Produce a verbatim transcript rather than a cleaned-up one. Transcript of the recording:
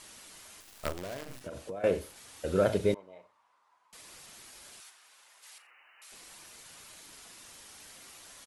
والله طب كويس. طب رحت فين هناك؟